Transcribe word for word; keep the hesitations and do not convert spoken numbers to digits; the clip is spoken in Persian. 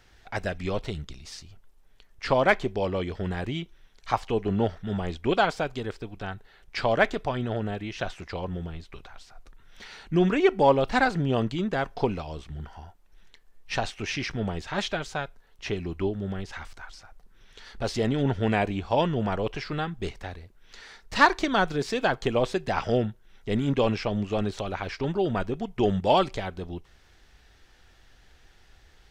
ادبیات انگلیسی. چارک بالای هنری هفتاد و نه ممیز دو درصد گرفته بودند، چارک پایین هنری شصت و چهار ممیز دو درصد. نمره بالاتر از میانگین در کل آزمون ها شصت و شش ممیز هشت درصد، چهل و دو ممیز هفت درصد. پس یعنی اون هنری ها نمراتشون هم بهتره. ترک مدرسه در کلاس دهم، یعنی این دانش آموزان سال هشتم رو اومده بود دنبال کرده بود.